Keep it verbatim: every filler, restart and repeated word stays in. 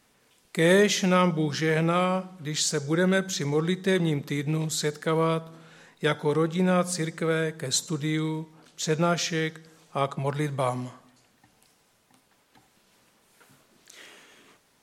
Kéž nám Bůh žehná, když se budeme při modlitevním týdnu setkávat jako rodina církve ke studiu, přednášek a k modlitbám.